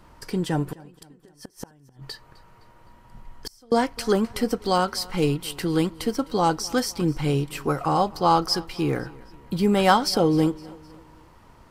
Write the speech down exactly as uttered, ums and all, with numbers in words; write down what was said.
Can jump assignment. Select Link to the Blogs page to link to the Blogs listing page where all blogs appear. You may also link